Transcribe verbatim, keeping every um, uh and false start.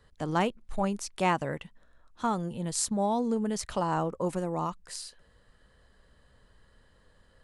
The light points gathered, hung in a small luminous cloud over the rocks.